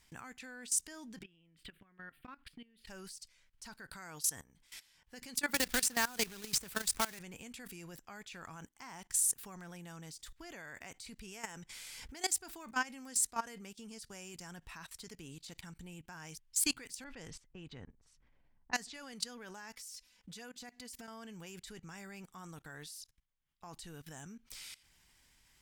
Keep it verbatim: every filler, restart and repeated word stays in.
Archer spilled the beans to former Fox News host Tucker Carlson. The conservative personality released the first part of an interview with Archer on X, formerly known as Twitter, at two p.m., minutes before Biden was spotted making his way down a path to the beach, accompanied by Secret Service agents. As Joe and Jill relaxed, Joe checked his phone and waved to admiring onlookers, all two of them.